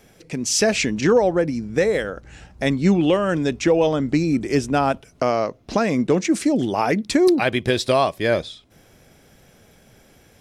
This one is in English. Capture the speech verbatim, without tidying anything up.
concessions. You're already there, and you learn that Joel Embiid is not uh, playing. Don't you feel lied to? I'd be pissed off, yes.